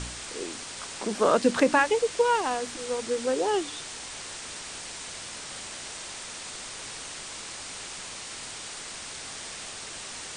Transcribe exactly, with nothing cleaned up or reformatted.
Enfin, te préparer quoi à ce genre de voyage.